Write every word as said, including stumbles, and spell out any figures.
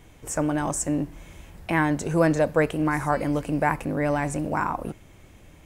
someone else and, and who ended up breaking my heart and looking back and realizing, wow.